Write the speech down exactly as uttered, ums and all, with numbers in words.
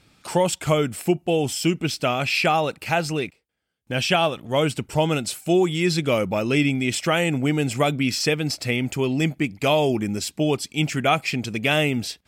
Crosscode football superstar Charlotte Caslick. Now, Charlotte rose to prominence four years ago by leading the Australian women's rugby sevens team to Olympic gold in the sport's introduction to the Games.